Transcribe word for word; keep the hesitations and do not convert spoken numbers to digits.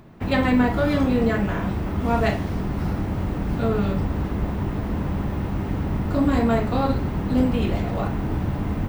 ยังไงมาก็ยังยืนยันนะว่าแบบเออก็ไม่ไม่ก็เล่นดีแล้วอะ